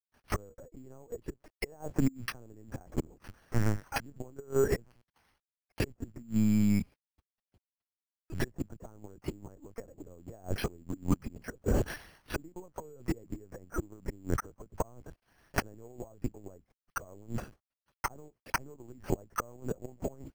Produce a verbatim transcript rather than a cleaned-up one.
for, you know, it just, it has to be kind of an impact move. Mm-hmm. I just wonder if this is the, this is the time where a team might look at it and go, yeah, actually, we would be interested. Some people have put out the idea of Vancouver being the triplet spot, and I know a lot of people like Garland. I don't, I know the Leafs liked Garland at one point,